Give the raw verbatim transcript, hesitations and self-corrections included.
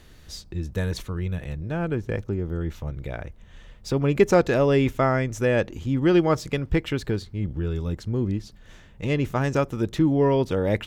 is Dennis Farina, and not exactly a very fun guy. So when he gets out to L A, he finds that he really wants to get in pictures because he really likes movies. And he finds out that the two worlds are actually